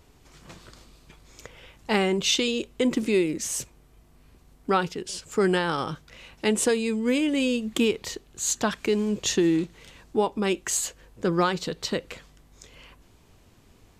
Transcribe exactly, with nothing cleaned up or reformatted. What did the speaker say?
And she interviews writers for an hour. And so you really get stuck into what makes the writer tick.